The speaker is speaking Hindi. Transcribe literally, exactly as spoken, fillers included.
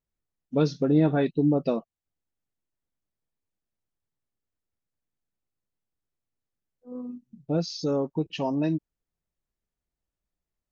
बस बढ़िया भाई, तुम बताओ। बस अ, कुछ ऑनलाइन।